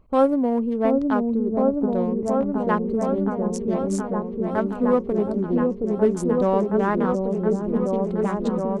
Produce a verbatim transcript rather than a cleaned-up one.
Furthermore, he went up to one of the dogs, flapped his wings and sneezed, and flew up a little way, whilst the dog ran after him, hoping to catch him.